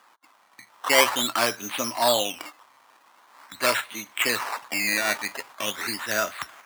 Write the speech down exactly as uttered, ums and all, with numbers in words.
Jason opened some old, dusty chest in the attic of his house.